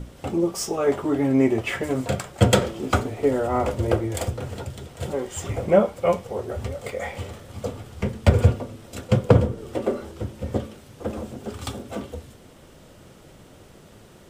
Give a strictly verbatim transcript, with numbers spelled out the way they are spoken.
Looks like we're going to need to trim just a hair off, maybe. Let me see. No, oh, we're going to be okay.